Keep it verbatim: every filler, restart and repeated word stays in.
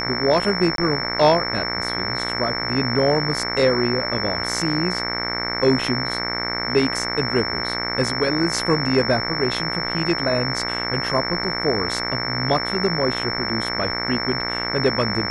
The water vapor of our atmosphere is derived from the enormous area of our seas, oceans, lakes and rivers, as well as from the evaporation from heated lands and tropical forests of much of the moisture produced by frequent and abundant